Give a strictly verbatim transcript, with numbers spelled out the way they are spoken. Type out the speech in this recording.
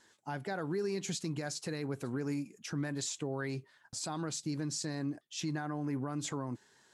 I've got a really interesting guest today with a really tremendous story. Samra Stevenson, she not only runs her own